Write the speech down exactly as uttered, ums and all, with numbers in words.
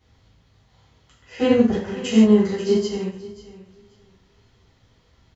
фильм приключения для детей